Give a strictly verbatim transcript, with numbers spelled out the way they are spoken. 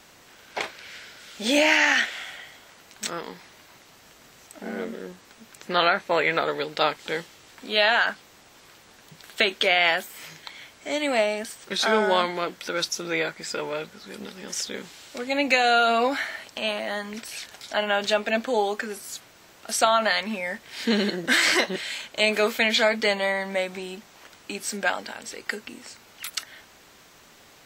Yeah. Oh. Um, it's not our fault you're not a real doctor. Yeah. Fake ass. Anyways. We should go um, warm up the rest of the yakisoba because we have nothing else to do. We're gonna go and, I don't know, jump in a pool because it's a sauna in here. And go finish our dinner and maybe eat some Valentine's Day cookies.